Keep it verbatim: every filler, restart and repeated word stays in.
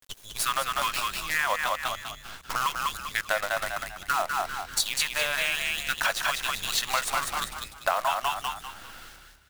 여기서는 그 희의 어떤 어떤 블록블록에다가 지지들이 가지고 있는 힘을 서로 나눠